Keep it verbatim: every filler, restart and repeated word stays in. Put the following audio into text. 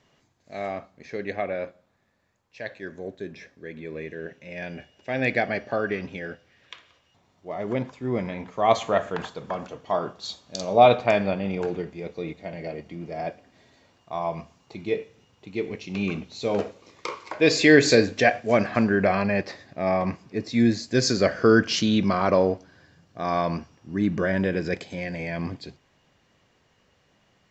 Uh, I showed you how to check your voltage regulator, and finally I got my part in here. Well, I went through and, and cross-referenced a bunch of parts, and a lot of times on any older vehicle you kind of got to do that um, to get to get what you need. So this here says Jet one hundred on it. Um, it's used. This is a Hurchi model, um, rebranded as a Can-Am. It's a